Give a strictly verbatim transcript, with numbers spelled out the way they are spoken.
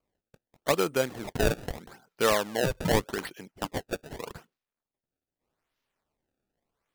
Other than his bullhorn, there are more portraits in People's World.